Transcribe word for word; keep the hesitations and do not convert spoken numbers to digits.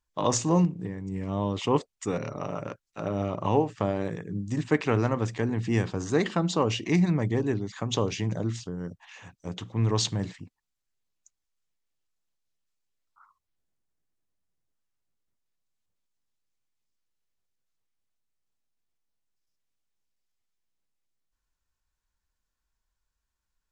اصلا يعني اه شفت آه، آه، اهو، فدي الفكره اللي انا بتكلم فيها. فازاي خمسة وعشرين، ايه المجال اللي ال خمسة وعشرين الف آه، تكون راس مال فيه؟